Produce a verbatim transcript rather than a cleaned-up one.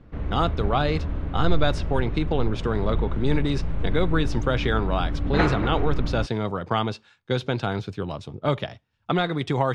Not the right. I'm about supporting people and restoring local communities. Now go breathe some fresh air and relax. Please, I'm not worth obsessing over, I promise. Go spend times with your loved ones. Okay, I'm not going to be too harsh.